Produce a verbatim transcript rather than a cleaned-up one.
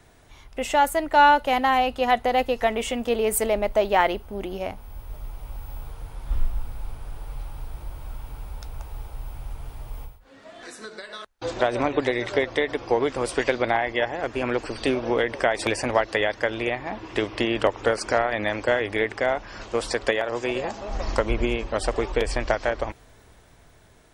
प्रशासन का कहना है कि हर तरह के कंडीशन के लिए जिले में तैयारी पूरी है। राजमहल को डेडिकेटेड कोविड हॉस्पिटल बनाया गया है। अभी हम लोग पचास बेड का आइसोलेशन वार्ड तैयार कर लिए हैं। ड्यूटी डॉक्टर्स का, एनएम का, ए ग्रेड का रोज से तैयार हो गई है। कभी भी ऐसा कोई पेशेंट आता है तो हम